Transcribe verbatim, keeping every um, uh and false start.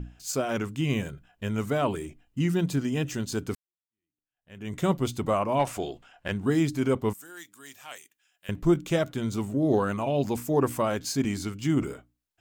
side of Gihon, in the valley, even to the entrance at the and encompassed about Ophel, and raised it up a very great height, and put captains of war in all the fortified cities of Judah.